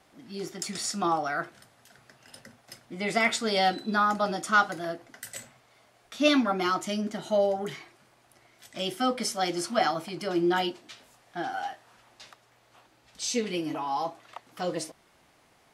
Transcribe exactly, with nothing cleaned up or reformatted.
use the two smaller. There's actually a knob on the top of the camera mounting to hold a focus light as well if you're doing night uh, shooting at all. Focus